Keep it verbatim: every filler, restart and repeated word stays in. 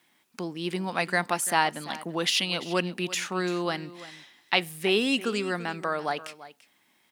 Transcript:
believing what my grandpa said and like wishing it wouldn't be true. And I vaguely remember like